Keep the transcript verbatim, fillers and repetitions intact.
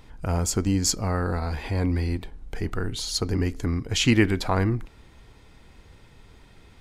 Uh, so these are uh, handmade papers, so they make them a sheet at a time.